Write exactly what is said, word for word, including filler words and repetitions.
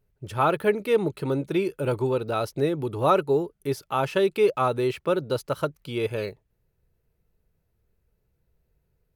झारखंड के मुख्यमंत्री रघुवर दास ने बुधवार को इस आशय के आदेश पर दस्तख़त किए हैं.